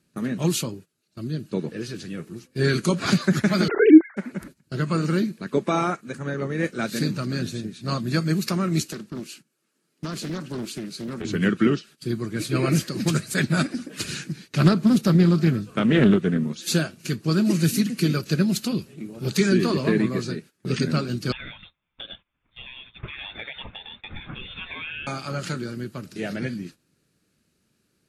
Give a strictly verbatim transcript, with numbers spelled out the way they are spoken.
También. Also, también. Todo. Eres el señor Plus. El Copa... ¿La Copa del Rey? La Copa, déjame que lo mire, la tenemos. Sí, también, sí. sí, sí. No, yo, me gusta más mister Plus. No, el señor Plus, sí. El señor, ¿El Plus. señor Plus? Sí, porque el señor Banesto como una escena... Canal Plus también lo tiene. También lo tenemos. O sea, que podemos decir que lo tenemos todo. Lo tienen sí, todo, vamos, los de, sí, digital, en teoría. A, a Evangelio, de mi parte. Y a Melendi.